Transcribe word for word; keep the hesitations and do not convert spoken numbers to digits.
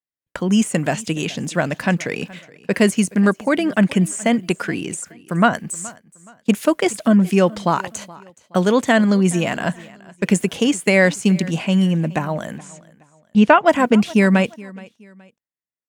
police investigations around the country because he's been reporting on consent decrees for months. He'd focused on Ville Platte, a little town in Louisiana, because the case there seemed to be hanging in the balance. He thought what happened here might